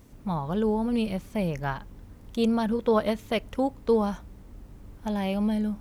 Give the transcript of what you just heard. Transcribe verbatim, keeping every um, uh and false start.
หมอก็รู้ว่ามันมีเอฟเฟกต์อะกินมาทุกตัวเอฟเฟกต์ทุกตัวอะไรก็ไม่รู้